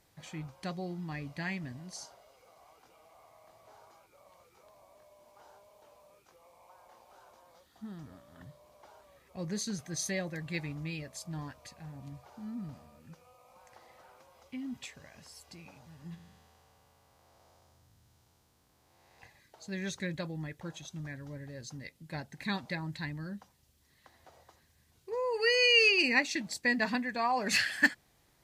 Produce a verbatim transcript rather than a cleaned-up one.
actually double my diamonds. Hmm. Oh, this is the sale they're giving me. It's not, um, hmm. Interesting. So they're just going to double my purchase no matter what it is. And it got the countdown timer. Ooh-wee! I should spend a hundred dollars.